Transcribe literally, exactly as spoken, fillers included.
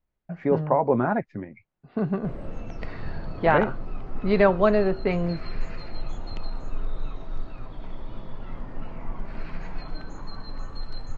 That feels mm. problematic to me. Yeah. Right? You know, one of the things